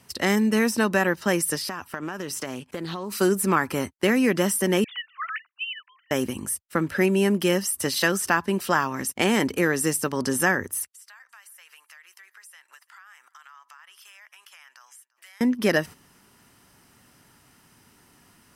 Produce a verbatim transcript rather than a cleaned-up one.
And there's no better place to shop for Mother's Day than Whole Foods Market. They're your destination savings, from premium gifts to show-stopping flowers and irresistible desserts. Start by saving thirty-three percent with Prime on all body care and candles. Then get a